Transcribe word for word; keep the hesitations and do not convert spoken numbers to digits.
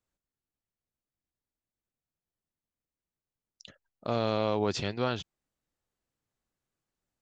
呃，我前段时